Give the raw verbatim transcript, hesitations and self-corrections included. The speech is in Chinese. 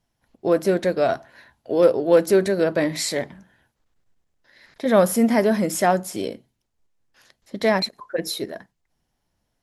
我就这个，我我就这个本事，这种心态就很消极，就这样是不可取的。